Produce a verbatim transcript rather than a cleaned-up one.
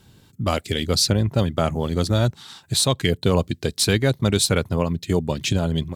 bárkire igaz szerintem, vagy bárhol igaz lehet, egy szakértő alapít egy céget, mert ő szeretne valamit jobban csinálni, mint